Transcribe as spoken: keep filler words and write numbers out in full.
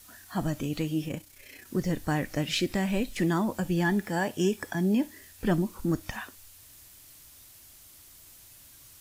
हवा दे रही है। उधर पारदर्शिता है चुनाव अभियान का एक अन्य प्रमुख मुद्दा।